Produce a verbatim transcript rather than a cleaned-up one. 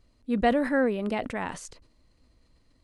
You better hurry and get dressed.